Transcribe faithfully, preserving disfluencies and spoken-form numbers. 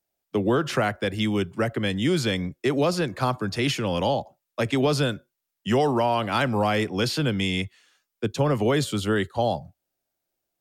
the word track that he would recommend using, it wasn't confrontational at all. Like, it wasn't, you're wrong, I'm right, listen to me. The tone of voice was very calm.